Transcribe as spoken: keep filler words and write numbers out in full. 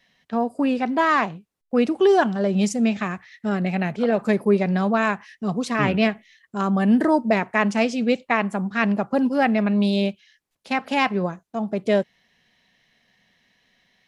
โทรคุยกันได้คุยทุกเรื่องอะไรอย่างงี้ใช่ไหมคะเอ่อในขณะที่เราเคยคุยกันเนาะว่าเอ่อผู้ชายเนี่ยเอ่อเหมือนรูปแบบการใช้ชีวิตการสัมพันธ์กับเพื่อนๆเนี่ยมันมีแคบๆอยู่อะต้องไปเจอ